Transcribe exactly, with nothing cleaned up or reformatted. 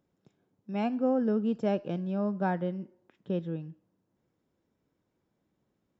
Mango Logitech and Neo Garden Catering